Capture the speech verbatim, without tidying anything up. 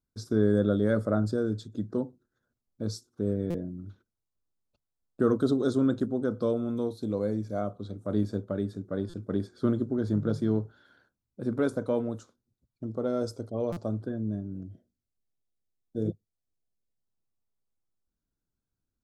este, de la Liga de Francia de chiquito. Este, yo creo que es, un es un equipo que todo el mundo, si lo ve, dice, ah, pues el París, el París, el París, el París. Es un equipo que siempre ha sido, siempre ha destacado mucho. Siempre ha destacado bastante en, en- eh,